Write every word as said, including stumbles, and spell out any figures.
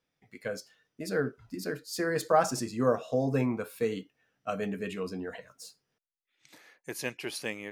because these are these are serious processes. You are holding the fate of individuals in your hands. It's interesting. You